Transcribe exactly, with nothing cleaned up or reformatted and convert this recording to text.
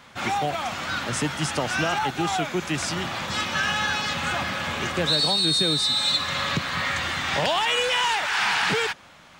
qui prend à cette distance-là. Et de ce côté-ci, Casagrande le sait aussi. Oh, il y est!